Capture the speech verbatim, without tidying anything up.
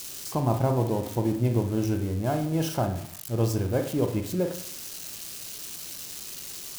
Dziecko ma prawo do odpowiedniego wyżywienia i mieszkania, rozrywek i opieki lekkiej.